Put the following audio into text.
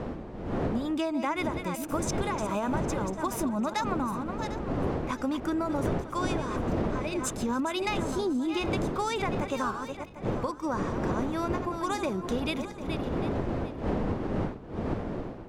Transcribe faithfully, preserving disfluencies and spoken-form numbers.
人間誰だって少しくらい過ちは起こすものだもの。匠くんの覗き行為はハレンチ極まりない非人間的行為だったけど、僕は寛容な心で受け入れる。